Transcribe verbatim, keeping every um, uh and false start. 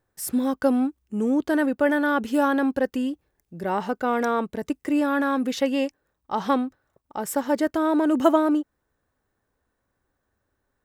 अस्माकं नूतनविपणनाभियानं प्रति ग्राहकाणां प्रतिक्रियाणां विषये अहम् असहजताम् अनुभवामि।